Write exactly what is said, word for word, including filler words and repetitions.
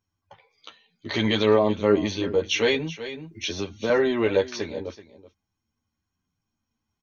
You can get around very easily by train, which is a very relaxing and